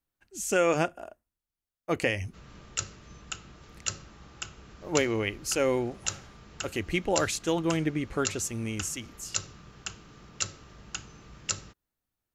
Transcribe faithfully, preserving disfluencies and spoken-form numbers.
So, uh, okay. Wait, wait, wait. So, okay, people are still going to be purchasing these seats.